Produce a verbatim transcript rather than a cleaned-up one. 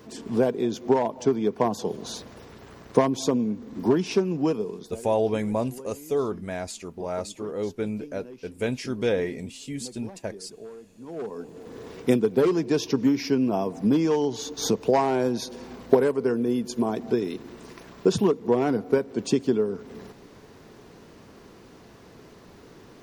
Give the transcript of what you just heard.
that is brought to the apostles from some Grecian widows. The following month, a third Master Blaster opened at Adventure Bay in Houston, Texas. Or ignored in the daily distribution of meals, supplies, whatever their needs might be. Let's look, Brian, at that particular